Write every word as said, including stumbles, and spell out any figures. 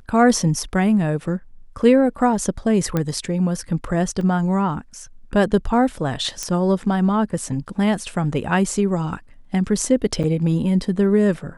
Carson sprang over, clear across a place where the stream was compressed among rocks, but the parfleche sole of my moccasin glanced from the icy rock and precipitated me into the river.